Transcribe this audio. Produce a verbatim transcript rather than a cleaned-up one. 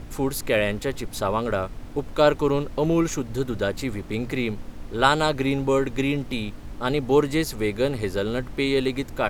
Foods केळ्यांच्या चिप्सा वांगडा, उपकार करून अमूल शुध्द दुदाची व्हिपिंग क्रीम, लाना ग्रीनबर्ड ग्रीन टी आनी बोर्जेस वेगन हेझलनट पेय लेगीत काड.